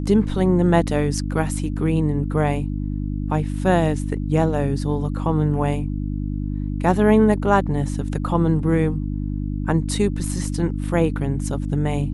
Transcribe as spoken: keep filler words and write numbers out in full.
dimpling the meadows grassy green and grey, by furze that yellows all the common way, gathering the gladness of the common broom, and too persistent fragrance of the May.